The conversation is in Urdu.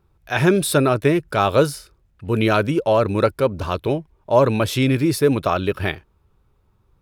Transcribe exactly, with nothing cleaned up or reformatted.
اہم صنعتیں کاغذ، بنیادی اور مرکب دھاتوں اور مشینری سے متعلق ہیں۔